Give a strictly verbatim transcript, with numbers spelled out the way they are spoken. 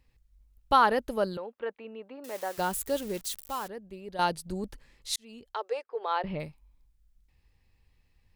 ਭਾਰਤ ਵੱਲੋਂ ਪ੍ਰਤਿਨਿਧੀ ਮੇਡਾਗਾਸਕਰ ਵਿੱਚ ਭਾਰਤ ਦੇ ਰਾਜਦੂਤ ਸ਼੍ਰੀ ਅਭਏ ਕੁਮਾਰ ਹੈ।